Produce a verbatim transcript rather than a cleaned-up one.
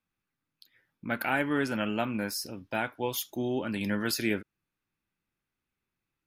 McIver is an alumnus of Backwell School and the University of